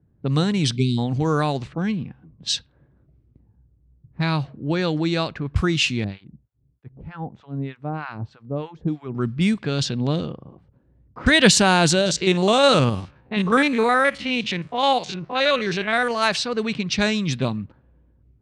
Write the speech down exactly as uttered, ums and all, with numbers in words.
The money's gone. Where are all the friends? How well we ought to appreciate the counsel and the advice of those who will rebuke us in love, criticize us in love, and bring to our attention faults and failures in our life so that we can change them.